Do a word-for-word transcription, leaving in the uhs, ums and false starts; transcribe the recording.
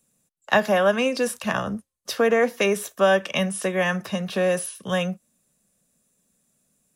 Okay, let me just count. Twitter, Facebook, Instagram, Pinterest, LinkedIn.